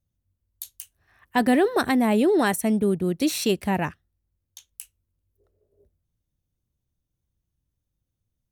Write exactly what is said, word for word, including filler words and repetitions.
A garinmu ana yin wasan dodo duk shekara.